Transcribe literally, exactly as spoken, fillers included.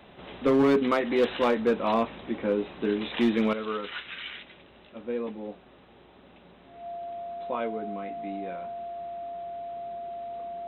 The wood might be a slight bit off because they're just using whatever available plywood might be uh,